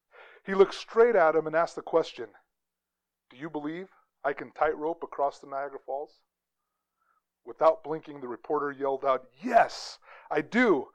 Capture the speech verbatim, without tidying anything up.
He looked straight at him and asked the question, "Do you believe I can tightrope across the Niagara Falls?" Without blinking, the reporter yelled out, "Yes, I do.